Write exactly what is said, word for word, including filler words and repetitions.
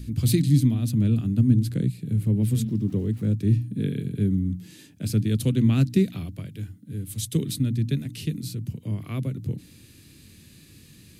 præcis lige så meget som alle andre mennesker, ikke? For hvorfor skulle du dog ikke være det? Øh, øh, altså, det, jeg tror, det er meget det arbejde. Øh, forståelsen af det, den erkendelse på, og arbejde på.